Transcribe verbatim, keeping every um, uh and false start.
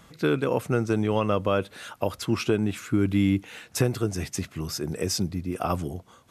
der offenen Seniorenarbeit auch zuständig für die Zentren sechzig plus in Essen, die die A W O